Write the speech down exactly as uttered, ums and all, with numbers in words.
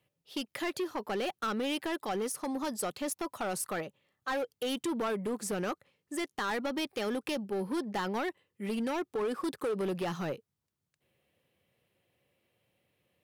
শিক্ষাৰ্থীসকলে আমেৰিকাৰ কলেজসমূহত যথেষ্ট খৰচ কৰে আৰু এইটো বৰ দুখজনক যে তাৰ বাবে তেওঁলোকে বহুত ডাঙৰ ঋণৰ পৰিশোধ কৰিবলগীয়া হয়।